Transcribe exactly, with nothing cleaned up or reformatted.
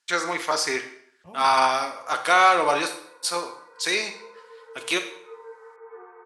Es muy fácil. Oh. Ah, acá lo valioso, sí, aquí